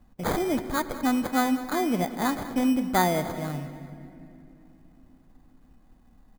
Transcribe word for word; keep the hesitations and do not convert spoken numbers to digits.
As soon as Pop comes home, I'm gonna ask him to buy us one.